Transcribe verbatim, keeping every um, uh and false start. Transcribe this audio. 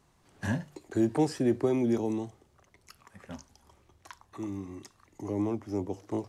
Hein? Ça dépend si c'est des poèmes ou des romans. D'accord. Hum, vraiment le plus important,